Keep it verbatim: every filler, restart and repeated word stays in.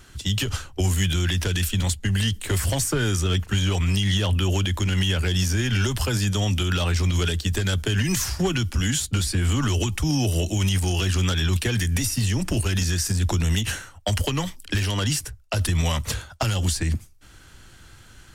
Au vu de l'état des finances publiques françaises, avec plusieurs milliards d'euros d'économies à réaliser, le président de la région Nouvelle-Aquitaine appelle une fois de plus de ses vœux le retour au niveau régional et local des décisions pour réaliser ces économies, en prenant les journalistes à témoin. Alain Rousset.